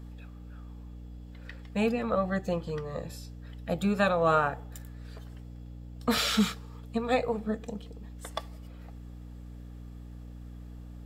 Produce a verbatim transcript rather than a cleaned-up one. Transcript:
I don't know. Maybe I'm overthinking this. I do that a lot. Am I overthinking this?